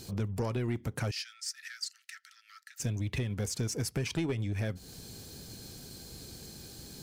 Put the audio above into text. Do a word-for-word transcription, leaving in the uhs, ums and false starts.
the broader repercussions it has on capital markets and retail investors, especially when you have